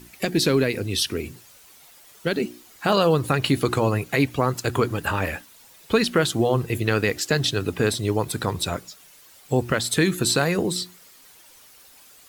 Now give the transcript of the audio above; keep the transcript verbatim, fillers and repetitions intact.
episode eight on your screen. Ready? Hello and thank you for calling A-Plant Equipment Hire. Please press one if you know the extension of the person you want to contact, or press two for sales,